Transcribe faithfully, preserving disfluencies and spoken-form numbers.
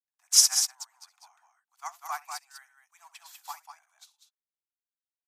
that sets Marines apart. With our fighting spirit, we don't just fight battles.